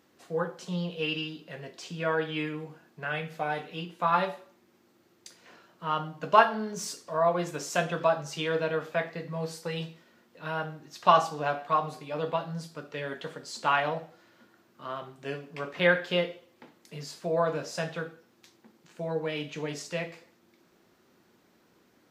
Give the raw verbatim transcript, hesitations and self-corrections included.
fourteen eighty and the T R U nine five eight five. Um, the buttons are always the center buttons here that are affected mostly. Um, it's possible to have problems with the other buttons, but they're a different style. Um, the repair kit is for the center four-way joystick.